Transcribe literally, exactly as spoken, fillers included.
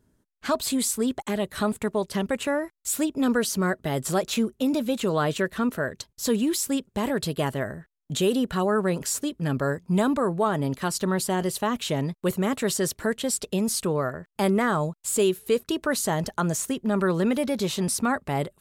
Helps you sleep at a comfortable temperature? Sleep Number Smart Beds let you individualize your comfort so you sleep better together. J D Power ranks Sleep Number number one in customer satisfaction with mattresses purchased in-store. And now, save fifty percent on the Sleep Number Limited Edition Smart Bed